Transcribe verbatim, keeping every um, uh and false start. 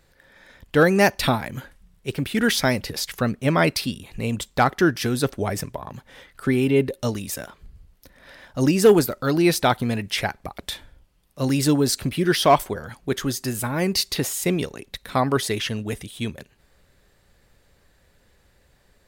During that time, a computer scientist from M I T named Doctor Joseph Weizenbaum created Eliza. Eliza was the earliest documented chatbot. Eliza was computer software which was designed to simulate conversation with a human.